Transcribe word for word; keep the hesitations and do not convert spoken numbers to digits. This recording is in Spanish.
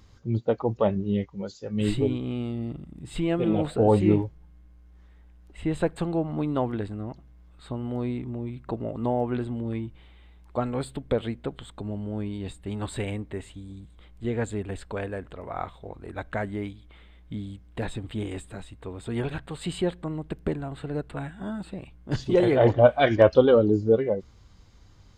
como esta compañía, como este amigo, el, Sí, sí, a mí el me gusta, sí, apoyo. sí, exacto, son como muy nobles, ¿no? Son muy, muy como nobles, muy... Cuando es tu perrito, pues como muy, este, inocentes y llegas de la escuela, del trabajo, de la calle y, y te hacen fiestas y todo eso. Y el gato, sí, cierto, no te pela, o sea, el gato, ah, sí, Sí, ya al, al llegó. ga- al gato le vales verga.